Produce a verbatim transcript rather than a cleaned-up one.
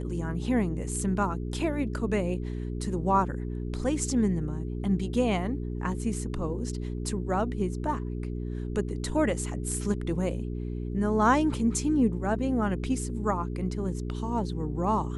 On hearing this, Simba carried Kobe to the water, placed him in the mud, and began, as he supposed, to rub his back. But the tortoise had slipped away, and the lion continued rubbing on a piece of rock until his paws were raw.